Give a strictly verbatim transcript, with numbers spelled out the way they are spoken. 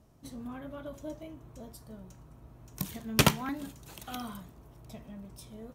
Some water bottle flipping. Let's go. Tip number one. Uh, tip number two.